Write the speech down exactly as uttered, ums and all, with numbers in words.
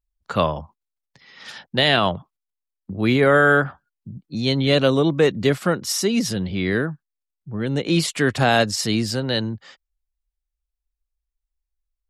call. Now, we are in yet a little bit different season here. We're in the Eastertide season, and